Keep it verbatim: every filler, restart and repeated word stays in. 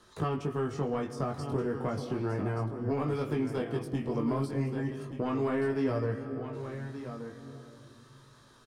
Controversial White Sox Twitter question right now. One of the things that gets people the most angry, one way or the other. One way or the other.